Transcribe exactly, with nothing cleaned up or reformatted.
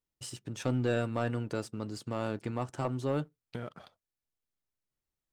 Ich bin schon der Meinung, dass man das mal gemacht haben soll. Ja.